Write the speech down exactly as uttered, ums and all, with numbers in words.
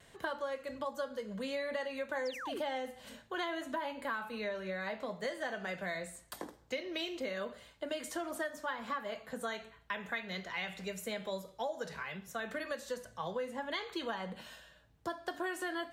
public and pulled something weird out of your purse, because when I was buying coffee earlier, I pulled this out of my purse. Didn't mean to. It makes total sense why I have it, because like I'm pregnant, I have to give samples all the time, so I pretty much just always have an empty one. But the person at